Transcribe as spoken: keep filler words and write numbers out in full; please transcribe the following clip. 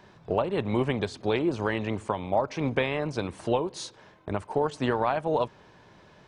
Lighted moving displays ranging from marching bands and floats, and of course the arrival of